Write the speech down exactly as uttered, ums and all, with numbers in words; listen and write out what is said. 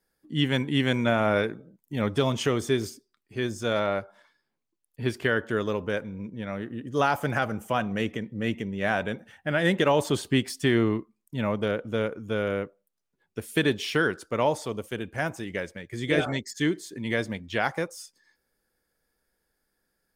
even even uh, you know, Dylan shows his his uh, his character a little bit, and you know, laughing, having fun, making making the ad, and and I think it also speaks to, you know, the the the the fitted shirts, but also the fitted pants that you guys make, because you guys yeah. make suits and you guys make jackets.